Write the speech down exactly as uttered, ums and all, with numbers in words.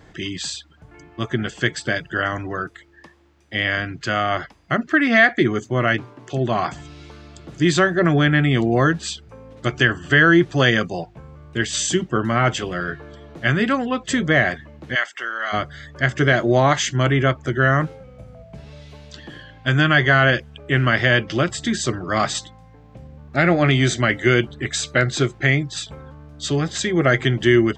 piece, looking to fix that groundwork. And uh, I'm pretty happy with what I pulled off. These aren't going to win any awards, but they're very playable. They're super modular, and they don't look too bad after uh, after that wash muddied up the ground. And then I got it in my head, let's do some rust. I don't want to use my good, expensive paints, so let's see what I can do with